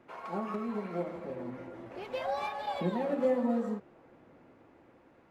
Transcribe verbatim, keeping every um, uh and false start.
I don't believe in warfare. Whenever there was